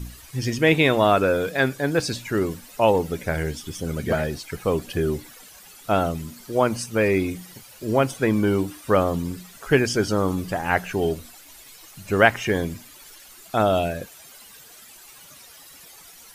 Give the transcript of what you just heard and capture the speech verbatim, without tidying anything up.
Because he's making a lot of, and, and this is true of all of the Cahiers du Cinema guys, right. Truffaut too. Um, once they once they move from criticism to actual direction, uh,